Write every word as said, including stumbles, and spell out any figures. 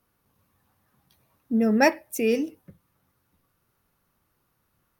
نمثل